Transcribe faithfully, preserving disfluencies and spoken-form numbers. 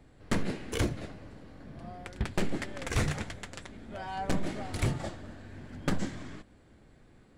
Oh shit. Rattle.